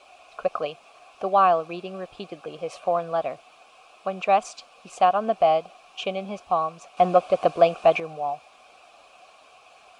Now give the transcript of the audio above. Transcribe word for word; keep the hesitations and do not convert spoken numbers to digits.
quickly, the while reading repeatedly his foreign letter. When dressed, he sat on the bed, chin in his palms, and looked at the blank bedroom wall.